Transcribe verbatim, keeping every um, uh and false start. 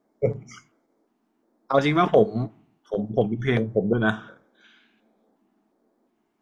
เอาจริงว่าผมผมผมมีเพลงของผมด้วยนะ